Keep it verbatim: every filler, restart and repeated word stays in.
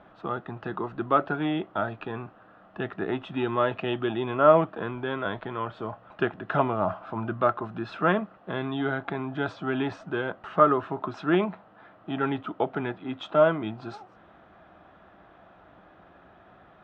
So I can take off the battery, I can take the H D M I cable in and out, and then I can also take the camera from the back of this frame, and you can just release the follow focus ring. You don't need to open it each time, it just